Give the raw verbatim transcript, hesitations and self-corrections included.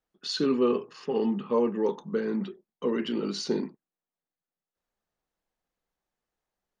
Silver formed hard rock band Original Sin.